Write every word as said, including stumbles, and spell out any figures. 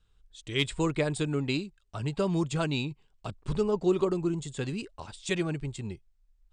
Stage four cancer నుండి అనితా మూర్జానీ అద్భుతంగా కోలుకోవడం గురించి చదివి ఆశ్చర్యమనిపించింది.